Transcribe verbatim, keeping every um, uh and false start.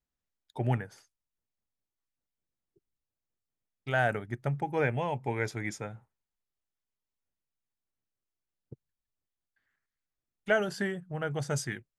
comunes. Claro, que está un poco de moda un poco eso quizás. Claro, sí, una cosa así.